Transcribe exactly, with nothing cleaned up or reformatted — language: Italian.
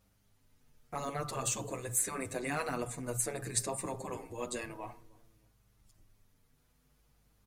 Ha donato la sua collezione italiana alla Fondazione Cristoforo Colombo a Genova.